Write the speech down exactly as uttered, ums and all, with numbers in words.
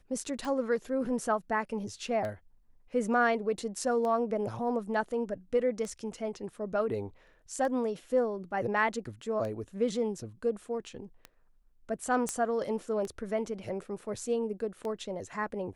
Mister Tulliver threw himself back in his chair. His mind, which had so long been the home of nothing but bitter discontent and foreboding, suddenly filled by the magic of joy with visions of good fortune. But some subtle influence prevented him from foreseeing the good fortune as happening